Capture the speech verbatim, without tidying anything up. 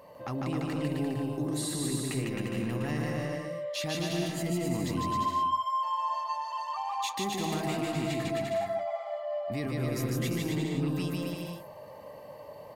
Audio knihu Ursuly K. Le Guinové Čarodějnice moří. Čte Tomáš Vědička. Věruje zlepšení mluví.